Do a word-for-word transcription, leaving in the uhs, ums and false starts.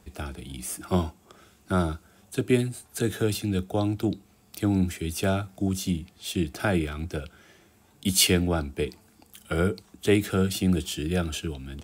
大的意思哈。那这边这颗星的光度，天文学家估计是太阳的一千万倍，而这一颗星的质量是我们